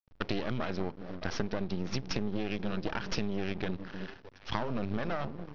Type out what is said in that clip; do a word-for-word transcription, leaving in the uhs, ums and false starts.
D M, also das sind dann die siebzehnjährigen und die achtzehnjährigen Frauen und Männer,